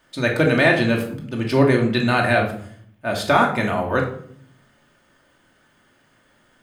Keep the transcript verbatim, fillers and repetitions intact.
So I couldn't imagine if the majority of them did not have uh, stock in Allworth.